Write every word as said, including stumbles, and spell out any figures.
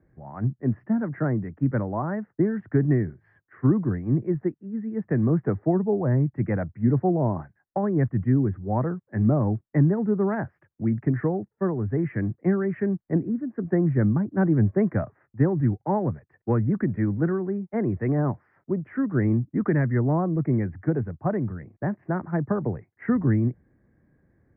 Lawn, instead of trying to keep it alive, there's good news. TruGreen is the easiest and most affordable way to get a beautiful lawn. All you have to do is water and mow, and they'll do the rest. Weed control, fertilization, aeration, and even some things you might not even think of. They'll do all of it, while you can do literally anything else. With TruGreen, you can have your lawn looking as good as a putting green. That's not hyperbole. TruGreen